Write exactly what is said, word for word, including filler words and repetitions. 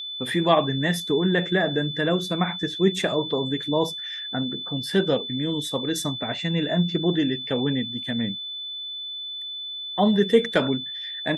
ففي بعض الناس تقول لك لا ده انت لو سمحت سويتش اوت اوف ذا كلاس اند كونسيدر immunosuppressant عشان الانتي بودي اللي اتكونت دي كمان. undetectable